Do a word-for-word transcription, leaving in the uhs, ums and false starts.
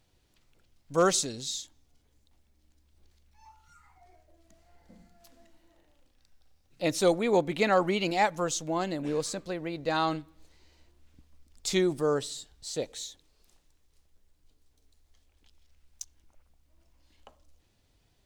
verses And so we will begin our reading at verse one, and we will simply read down to verse six.